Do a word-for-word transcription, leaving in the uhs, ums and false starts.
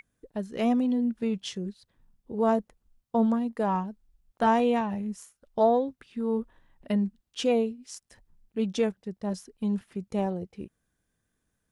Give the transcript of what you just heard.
as eminent virtues, what, O my God, thy eyes, all pure and chaste, rejected as infidelity.